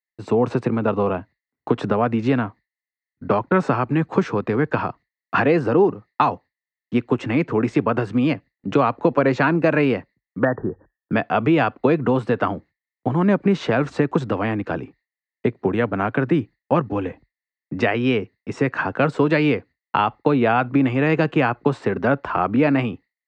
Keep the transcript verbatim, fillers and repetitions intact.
जोर से सिर में दर्द हो रहा है, कुछ दवा दीजिए ना। डॉक्टर साहब ने खुश होते हुए कहा, अरे जरूर आओ, ये कुछ नहीं थोड़ी सी बदहजमी है जो आपको परेशान कर रही है, बैठिए मैं अभी आपको एक डोज देता हूँ। उन्होंने अपनी शेल्फ से कुछ दवाइयाँ निकाली, एक पुड़िया बनाकर दी और बोले, जाइए इसे खाकर सो जाइए, आपको याद भी नहीं रहेगा कि आपको सिरदर्द था भी या नहीं।